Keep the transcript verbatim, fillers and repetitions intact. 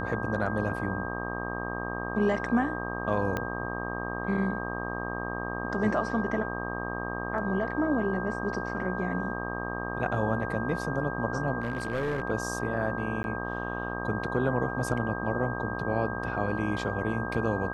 باحب إن أنا أعملها في يومي. ملاكمة؟ آه. إمم. طب أنت أصلًا بتلعب ملاكمة والّا بس بتتفرّج يعني؟ لأ، هو أنا كان نِفْسي إن أنا أتمرّنها من وأنا صغير، بس يعني كنت كل ما أروح مثلًا أتمرّن كنت باقعد حوالي شهرين كده وأبطّل.